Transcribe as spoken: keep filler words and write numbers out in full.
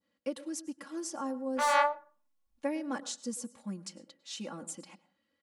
It was because I was very much disappointed, she answered.